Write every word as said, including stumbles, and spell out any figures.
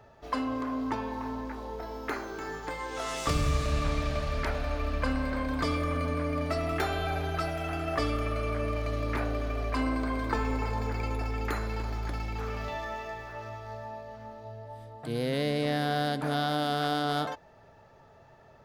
เจยธา